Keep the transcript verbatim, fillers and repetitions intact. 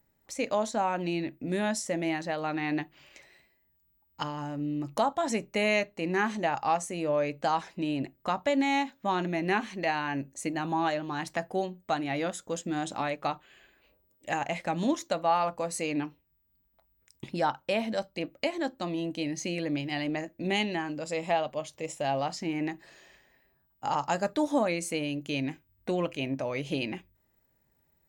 osaa, niin myös se meidän sellainen äm, kapasiteetti nähdä asioita niin kapenee, vaan me nähdään sitä maailmaa ja sitä kumppania joskus myös aika äh, ehkä mustavalkoisin ja ehdotti, ehdottominkin silmin. Eli me mennään tosi helposti sellaisiin äh, aika tuhoisiinkin tulkintoihin.